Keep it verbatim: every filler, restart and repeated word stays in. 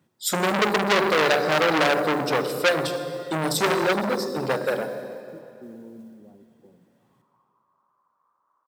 Su nombre completo era Harold Arthur George French y nació en Londres, Inglaterra.